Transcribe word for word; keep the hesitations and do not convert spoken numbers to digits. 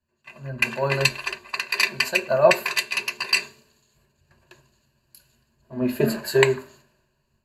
on the end of the boilie. We take that off and we fit it to